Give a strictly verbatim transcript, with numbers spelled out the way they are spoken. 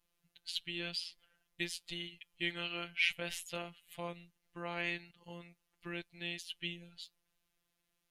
Spears ist die jüngere Schwester von Brian und Britney Spears.